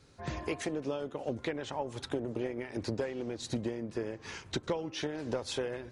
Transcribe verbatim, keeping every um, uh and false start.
Ik vind het leuker om kennis over te kunnen brengen en te delen met studenten, te coachen, dat ze